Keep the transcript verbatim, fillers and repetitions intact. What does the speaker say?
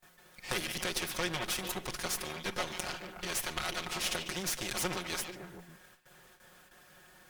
Hej, witajcie w kolejnym odcinku podcastu Debauta. Jestem Adam Szczęgliński, a ze mną jest...